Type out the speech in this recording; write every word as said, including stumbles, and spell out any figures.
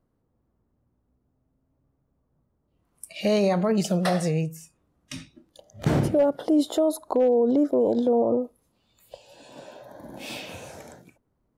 Hey, I brought you something to eat. Tiwa, please just go. Leave me alone.